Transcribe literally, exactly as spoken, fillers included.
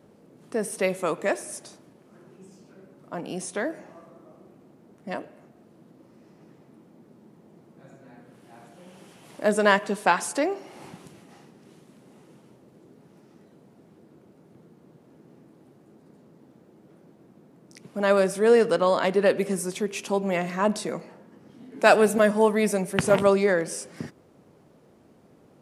To stay focused on Easter. Yep. As an act of fasting. When I was really little, I did it because the church told me I had to. That was my whole reason for several years.